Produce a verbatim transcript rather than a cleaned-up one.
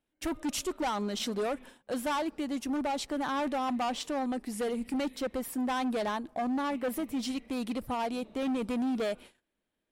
çok güçlükle anlaşılıyor. Özellikle de Cumhurbaşkanı Erdoğan başta olmak üzere hükümet cephesinden gelen, onlar gazetecilikle ilgili faaliyetleri nedeniyle